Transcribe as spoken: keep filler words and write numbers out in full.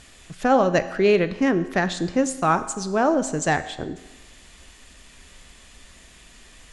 The fellow that created him fashioned his thoughts as well as his actions.